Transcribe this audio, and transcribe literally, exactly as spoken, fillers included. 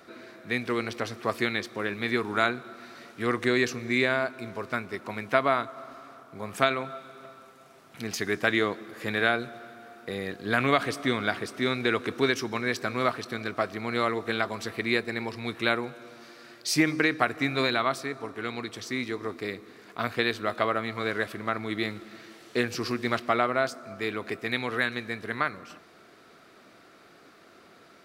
dentro de nuestras actuaciones por el medio rural, yo creo que hoy es un día importante. Comentaba Gonzalo, el secretario general, eh, la nueva gestión, la gestión de lo que puede suponer esta nueva gestión del patrimonio, algo que en la Consejería tenemos muy claro, siempre partiendo de la base, porque lo hemos dicho así, yo creo que Ángeles lo acaba ahora mismo de reafirmar muy bien en sus últimas palabras, de lo que tenemos realmente entre manos.